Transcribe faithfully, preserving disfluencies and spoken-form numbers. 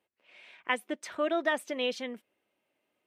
As the total destination